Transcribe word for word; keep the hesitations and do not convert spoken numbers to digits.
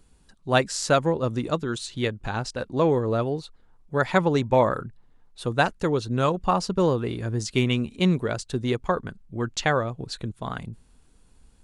like several of the others he had passed at lower levels, were heavily barred, so that there was no possibility of his gaining ingress to the apartment where Tara was confined.